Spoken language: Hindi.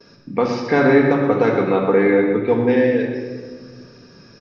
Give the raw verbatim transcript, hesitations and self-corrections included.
बस का रेट अब पता करना पड़ेगा क्योंकि हमने